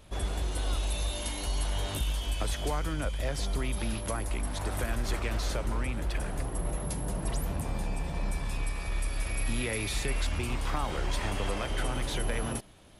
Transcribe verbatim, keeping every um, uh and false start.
A squadron of S three B Vikings defends against submarine attack. E A six B Prowlers handle electronic surveillance.